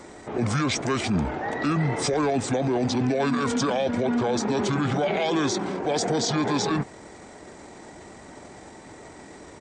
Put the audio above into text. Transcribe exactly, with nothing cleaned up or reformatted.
Und wir sprechen in Feuer und Flamme, unserem neuen F C A-Podcast, natürlich über alles, was passiert ist in